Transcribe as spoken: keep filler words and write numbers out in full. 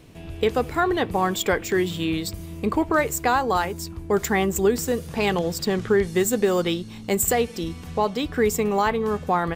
If a permanent barn structure is used, incorporate skylights or translucent panels to improve visibility and safety while decreasing lighting requirements.